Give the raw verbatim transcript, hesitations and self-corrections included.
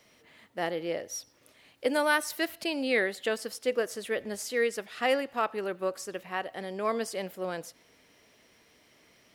that it is. In the last fifteen years, Joseph Stiglitz has written a series of highly popular books that have had an enormous influence.